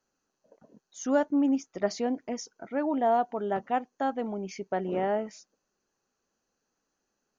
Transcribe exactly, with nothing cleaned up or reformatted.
Su administración es regulada por la Carta de Municipalidades.